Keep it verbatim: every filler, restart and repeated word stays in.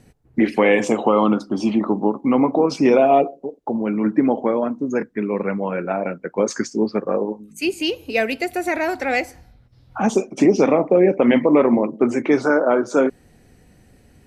Y fue ese juego en específico, por, no me acuerdo si era como el último juego antes de que lo remodelaran. ¿Te acuerdas que estuvo cerrado? Sí, sí, y ahorita está cerrado otra vez. Ah, se- sigue cerrado todavía también por la remodelación. Pensé que esa, a esa